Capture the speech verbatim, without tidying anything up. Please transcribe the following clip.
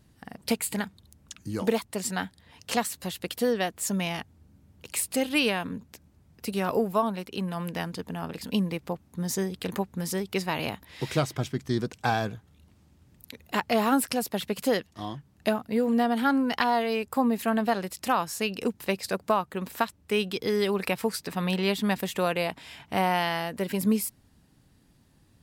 texterna, ja. berättelserna, klassperspektivet som är extremt, tycker jag, ovanligt inom den typen av liksom indie-popmusik eller popmusik i Sverige. Och klassperspektivet är? Är hans klassperspektiv? Ja. Ja, jo, nej, men han är, kommer från en väldigt trasig uppväxt och bakgrund, fattig i olika fosterfamiljer som jag förstår det, eh, där det finns miss